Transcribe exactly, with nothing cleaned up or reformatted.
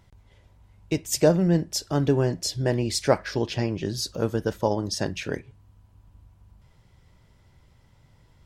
Its government underwent many structural changes over the following century.